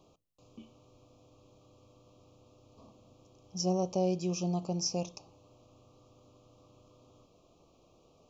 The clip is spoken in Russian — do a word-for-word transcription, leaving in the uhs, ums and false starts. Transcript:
золотая дюжина концерт